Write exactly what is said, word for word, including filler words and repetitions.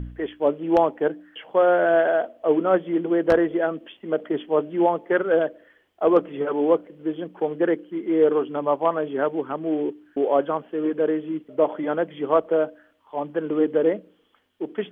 پێشوازی وان کرد خو ئەو ناژی لێ دەرێژی ئەم پشتیمە پێشوازی وان کرد ئەوەکیژ هەبوو وەک دەژن کۆنگرێکی ڕۆژنامەوانەژی هەبوو هەموو و ئاجانسێ وێ دەرێژی داخویانەکژی هاتە خواندن لێ دەرێ و پشت